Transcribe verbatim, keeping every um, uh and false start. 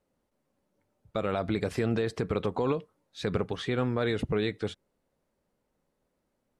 Para la aplicación de este protocolo, se propusieron varios proyectos.